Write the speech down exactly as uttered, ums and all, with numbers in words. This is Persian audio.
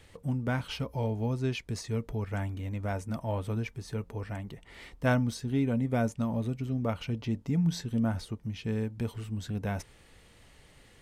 اون بخش آوازش بسیار پررنگه، یعنی وزن آزادش بسیار پررنگه. در موسیقی ایرانی وزن آزاد جزو اون بخشای جدی موسیقی محسوب میشه، به خصوص موسیقی دست.